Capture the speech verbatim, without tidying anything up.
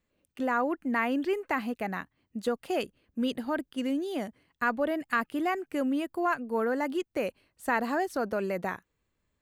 Cloud nine ᱨᱤᱧ ᱛᱟᱦᱮᱸ ᱠᱟᱱᱟ ᱡᱚᱠᱷᱮᱡ ᱢᱤᱫᱦᱚᱲ ᱠᱤᱨᱤᱧᱤᱭᱟᱹ ᱟᱵᱚᱨᱮᱱ ᱟᱹᱠᱤᱞᱟᱱ ᱠᱟᱹᱢᱤᱭᱟᱹ ᱠᱚᱣᱟᱜ ᱜᱚᱲᱚ ᱞᱟᱹᱜᱤᱫ ᱛᱮ ᱥᱟᱨᱦᱟᱣᱮ ᱥᱚᱫᱚᱨ ᱞᱮᱫᱟ ᱾